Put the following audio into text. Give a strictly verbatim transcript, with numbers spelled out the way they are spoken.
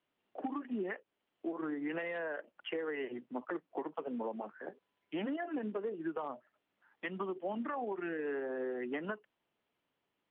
குறுகிய ஒரு இணைய சேவையை மக்களுக்கு கொடுப்பதன் மூலமாக இணையம் என்பதே இதுதான் என்பது போன்ற ஒரு எண்ணத்தை